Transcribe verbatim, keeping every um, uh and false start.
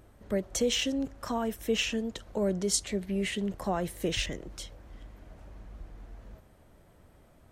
partition coefficient or distribution coefficient.